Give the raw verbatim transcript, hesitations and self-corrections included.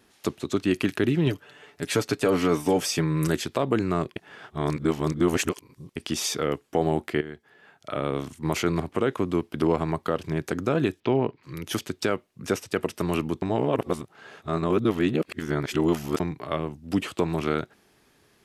Тобто тут є кілька рівнів. Якщо стаття вже зовсім нечитабельна, дивишся якісь помилки машинного перекладу, підлога Маккартні і так далі, то цю стаття, ця стаття просто може бути мова, але будь-хто може